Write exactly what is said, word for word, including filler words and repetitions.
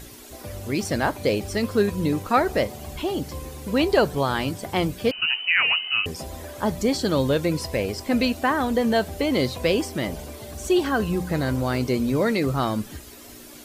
Recent updates include new carpet, paint, window blinds, and kitchen. Additional living space can be found in the finished basement. See how you can unwind in your new home